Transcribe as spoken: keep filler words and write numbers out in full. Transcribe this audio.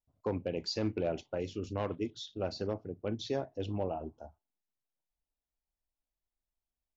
Com per exemple als països nòrdics, la seva freqüència és molt alta.